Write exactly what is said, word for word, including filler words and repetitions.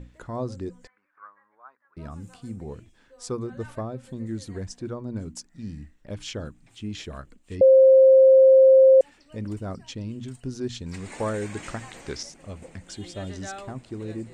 caused it to be thrown lightly on the keyboard, so that the five fingers rested on the notes E, F sharp, G sharp, A, and without change of position required the practice of exercises calculated